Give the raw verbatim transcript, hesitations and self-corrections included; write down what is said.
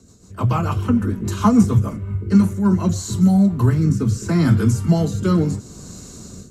about a hundred tons of them, in the form of small grains of sand and small stones